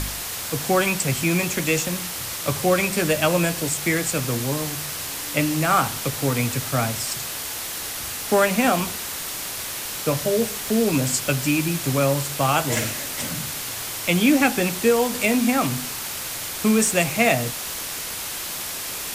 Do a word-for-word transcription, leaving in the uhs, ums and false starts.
according to human tradition, according to the elemental spirits of the world, and not according to Christ. For in him, the whole fullness of deity dwells bodily, and you have been filled in him, who is the head